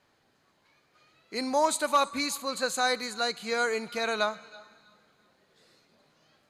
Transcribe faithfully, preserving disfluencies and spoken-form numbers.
In most of our peaceful societies like here in Kerala,